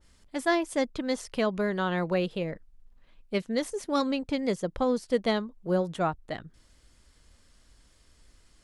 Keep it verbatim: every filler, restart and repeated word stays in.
As I said to Miss Kilburn on our way here, if Missus Wilmington is opposed to them, we'll drop them.